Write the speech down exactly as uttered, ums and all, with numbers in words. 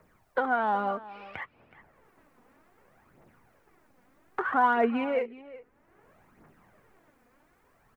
हाँ हाँ ये